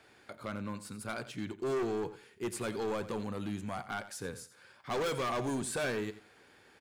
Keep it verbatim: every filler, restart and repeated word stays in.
that kind of nonsense attitude, or it's like, oh, I don't want to lose my access. However, I will say,